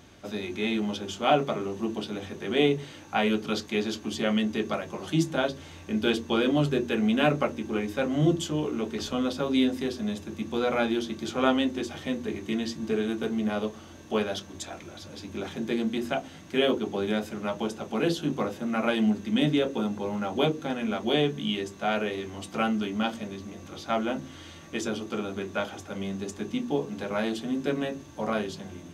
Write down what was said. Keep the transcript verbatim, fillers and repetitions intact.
de gay, homosexual, para los grupos L G T B, hay otras que es exclusivamente para ecologistas. Entonces podemos determinar, particularizar mucho lo que son las audiencias en este tipo de radios y que solamente esa gente que tiene ese interés determinado pueda escucharlas. Así que la gente que empieza, creo que podría hacer una apuesta por eso y por hacer una radio multimedia. Pueden poner una webcam en la web y estar eh, mostrando imágenes mientras hablan. Esa es otra de las ventajas también de este tipo de radios en internet o radios en línea.